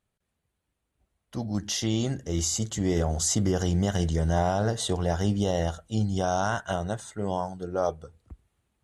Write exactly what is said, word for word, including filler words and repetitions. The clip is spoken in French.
Togoutchine est située en Sibérie méridionale, sur la rivière Inia, un affluent de l'Ob.